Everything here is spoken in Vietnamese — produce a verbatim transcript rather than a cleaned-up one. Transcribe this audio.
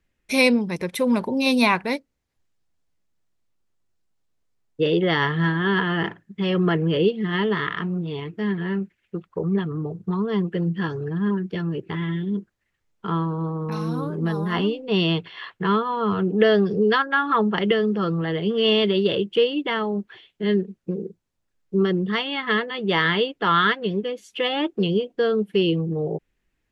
Thêm phải tập trung là cũng nghe nhạc đấy. Vậy là hả, theo mình nghĩ hả là âm nhạc á, hả, cũng là một món ăn tinh thần đó, cho người ta. Ờ, Đó mình nó. thấy nè, nó đơn nó nó không phải đơn thuần là để nghe để giải trí đâu. Nên mình thấy hả, nó giải tỏa những cái stress, những cái cơn phiền muộn